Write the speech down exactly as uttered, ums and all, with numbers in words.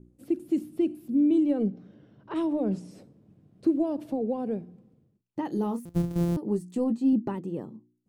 sixty-six million hours to walk for water. That last was Georgie Badial.